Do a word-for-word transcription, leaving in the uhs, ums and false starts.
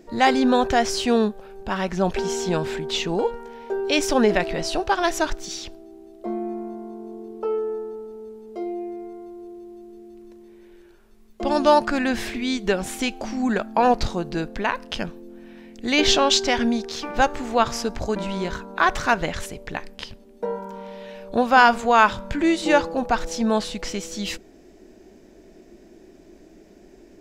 l'alimentation, par exemple ici en fluide chaud, et son évacuation par la sortie. Pendant que le fluide s'écoule entre deux plaques, l'échange thermique va pouvoir se produire à travers ces plaques. On va avoir plusieurs compartiments successifs